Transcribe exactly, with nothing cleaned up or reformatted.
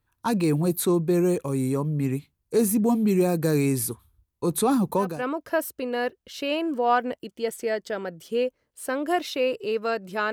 a ga-enweta obere ọyịyọ mmiri, ezigbo mmiri agaghị ezo. otu ahụ ka ọ ga प्रमुख spinner शेन् Warne इत्यस्य च मध्ये सङ्घर्षे एव ध्यान